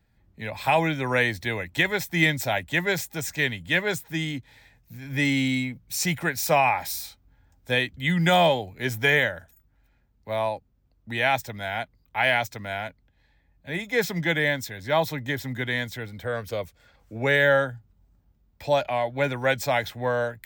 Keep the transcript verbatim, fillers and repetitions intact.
You know, how did the Rays do it? Give us the insight. Give us the skinny. Give us the the secret sauce that you know is there. Well, we asked him that. I asked him that. And he gave some good answers. He also gave some good answers in terms of where play, uh, where the Red Sox were